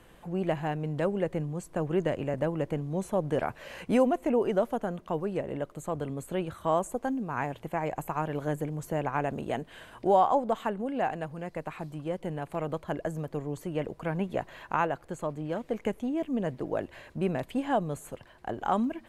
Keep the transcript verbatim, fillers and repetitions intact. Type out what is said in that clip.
تحويلها من دولة مستوردة إلى دولة مصدرة يمثل إضافة قوية للاقتصاد المصري، خاصة مع ارتفاع أسعار الغاز المسال عالميا. وأوضح الملا أن هناك تحديات فرضتها الأزمة الروسية الأوكرانية على اقتصاديات الكثير من الدول بما فيها مصر، الأمر